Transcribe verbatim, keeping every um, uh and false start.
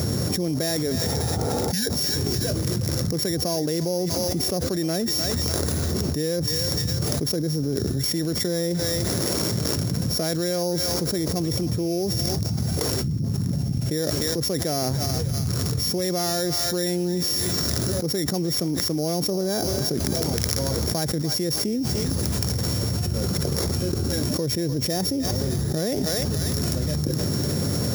two-in bag of, looks like it's all labeled and stuff, pretty nice. Diff, looks like this is the receiver tray. Side rails, looks like it comes with some tools. Here, looks like uh, sway bars, springs. Looks like it comes with some, some oil and stuff like that. Looks like five fifty C S T. Of course, here's the chassis, right?